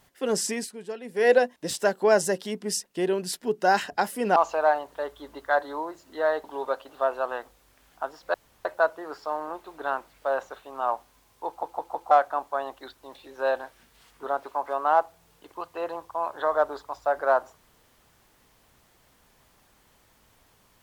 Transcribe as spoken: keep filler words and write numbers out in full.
Francisco de Oliveira destacou as equipes que irão disputar a final. Será entre a equipe de Cariús e a Globo aqui de Vargem Alegre. As expectativas são muito grandes para essa final, por a campanha que os times fizeram durante o campeonato e por terem jogadores consagrados.